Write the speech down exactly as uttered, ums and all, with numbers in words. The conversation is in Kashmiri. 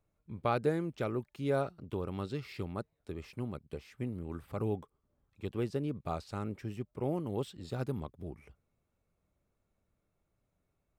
بادامی چالوکیا دورٕ منٛز شیومت تہٕ وشنومت دۄشوٕنی میوٗل فروغ، یوٚدوے زن یہِ باسان چھُ زِ پرون اوس زیادٕ مقبوُل۔